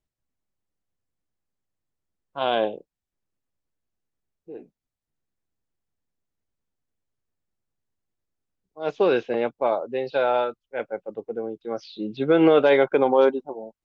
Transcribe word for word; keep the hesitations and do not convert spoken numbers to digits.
はい。でまあ、そうですね。やっぱ、電車、やっぱ、やっぱどこでも行きますし、自分の大学の最寄りでも、